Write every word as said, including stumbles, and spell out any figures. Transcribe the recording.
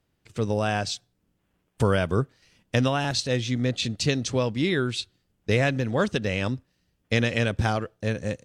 for the last forever. And the last, as you mentioned, ten, twelve years, they hadn't been worth a damn in a, in a powder in a,